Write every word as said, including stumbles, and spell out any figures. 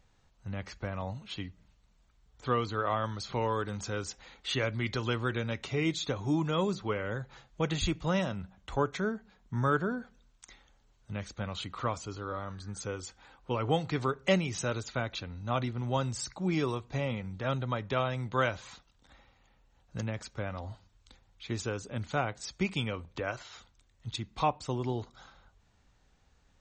The next panel, she throws her arms forward and says, "She had me delivered in a cage to who knows where. What does she plan? Torture? Murder?" The next panel, she crosses her arms and says, "Well, I won't give her any satisfaction, not even one squeal of pain, down to my dying breath." The next panel, she says, "In fact, speaking of death," and she pops a little